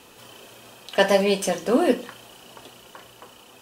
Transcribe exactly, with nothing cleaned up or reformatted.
Когда ветер дует,